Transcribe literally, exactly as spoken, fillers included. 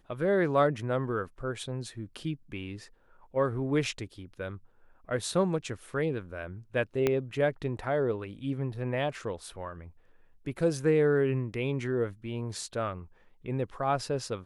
A very large number of persons who keep bees, or who wish to keep them, are so much afraid of them that they object entirely even to natural swarming, because they are in danger of being stung in the process of